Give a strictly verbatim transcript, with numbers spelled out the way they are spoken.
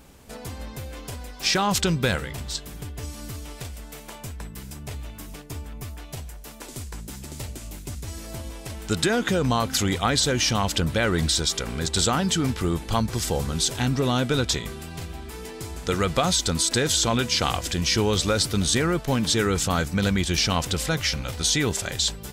Shaft and bearings. The Derco Mark three I S O shaft and bearing system is designed to improve pump performance and reliability. The robust and stiff solid shaft ensures less than zero point zero five millimeter shaft deflection at the seal face